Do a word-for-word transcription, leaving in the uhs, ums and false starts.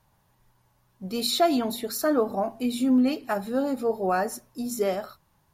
Deschaillons-sur-Saint-Laurent est jumelée à Veurey-Voroize, Isère.